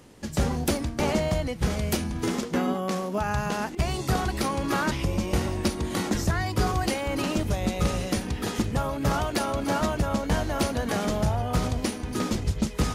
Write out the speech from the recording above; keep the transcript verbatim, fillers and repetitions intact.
Doing anything. No, I ain't gonna comb my hair, 'cause I ain't going anywhere. No, no, no, no, no, no, no, no, no.